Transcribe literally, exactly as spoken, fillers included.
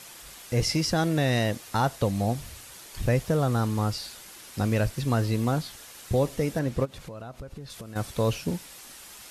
Εσύ σαν ε, άτομο θα ήθελα να μας να μοιραστείς μαζί μας πότε ήταν η πρώτη φορά που έπιασες τον εαυτό σου